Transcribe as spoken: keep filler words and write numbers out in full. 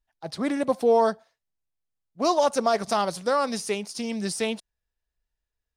I tweeted it before. Will Lutz and Michael Thomas, if they're on the Saints team, the Saints